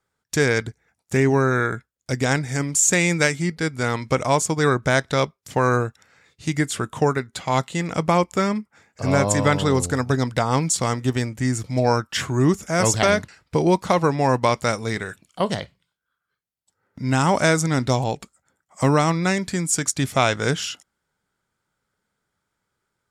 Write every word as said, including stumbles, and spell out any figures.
did, they were, again, him saying that he did them, but also they were backed up for he gets recorded talking about them. And that's oh. eventually what's going to bring him down. So I'm giving these more truth aspect, okay. but we'll cover more about that later. Okay. Now, as an adult, around nineteen sixty-five-ish,